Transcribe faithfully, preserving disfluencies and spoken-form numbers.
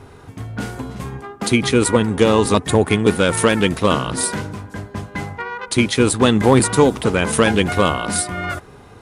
Teachers when girls are talking with their friend in class. Teachers when boys talk to their friend in class.